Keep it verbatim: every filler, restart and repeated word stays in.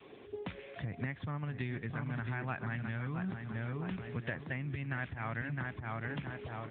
Okay, next what I'm going to do is I'm going to highlight my nose with that same Ben Nye powder.